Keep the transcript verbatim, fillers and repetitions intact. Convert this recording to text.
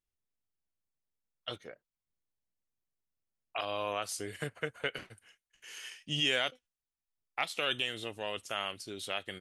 Okay. Oh, I see. Yeah, I, I start games over all the time too, so I can